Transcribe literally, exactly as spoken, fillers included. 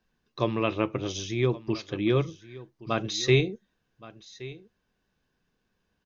com la repressió posterior van ser